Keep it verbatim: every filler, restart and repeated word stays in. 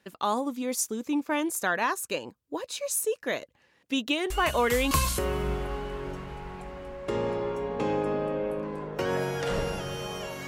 If all of your sleuthing friends start asking, what's your secret? Begin by ordering...